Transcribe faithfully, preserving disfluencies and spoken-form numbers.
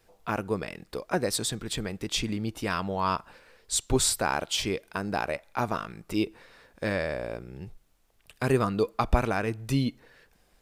argomento. Adesso semplicemente ci limitiamo a spostarci, andare avanti, ehm, arrivando a parlare di